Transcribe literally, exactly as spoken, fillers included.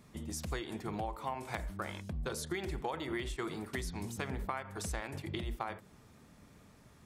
display into a more compact frame. The screen-to-body ratio increased from seventy-five percent to eighty-five percent.